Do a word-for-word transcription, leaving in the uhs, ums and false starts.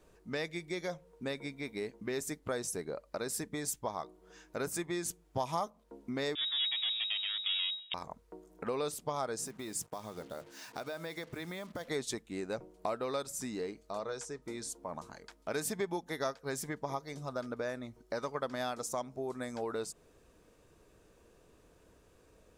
මේගිග්ගේ මේගිග්ගේ basic price එක recipes පහක් recipes පහක් මේ ඩොලර්ස් පහ රෙසිපීස් පහකට. හැබැයි මේකේ ප්‍රීමියම් පැකේජ් එක කීයද? Dollar සීයයි recipes පනහයි. රෙසිපි බුක් එකක් රෙසිපි පහකින් හදන්න බෑනේ. එතකොට මෙයාට සම්පූර්ණයෙන් ඕඩර්ස්